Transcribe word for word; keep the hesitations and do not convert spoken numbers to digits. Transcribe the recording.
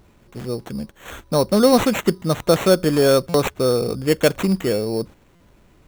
Welcome. Ну вот, но в любом случае, типа, на фотошопе просто две картинки, вот,